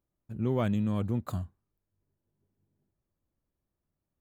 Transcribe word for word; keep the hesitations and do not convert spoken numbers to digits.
ló wà nínú ọdún kan.